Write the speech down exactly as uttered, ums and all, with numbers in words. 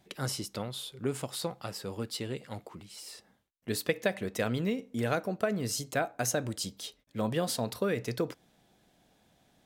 insistance, le forçant à se retirer en coulisses. Le spectacle terminé, il raccompagne Zita à sa boutique. L'ambiance entre eux était au point.